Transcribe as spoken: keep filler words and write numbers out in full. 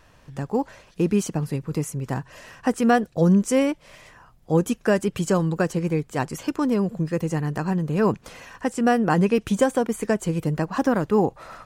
다고 에이비씨 방송이 보도했습니다. 하지만 언제 어디까지 비자 업무가 재개될지 아주 세부 내용은 공개가 되지 않는다고 하는데요. 하지만 만약에 비자 서비스가 재개된다고 하더라도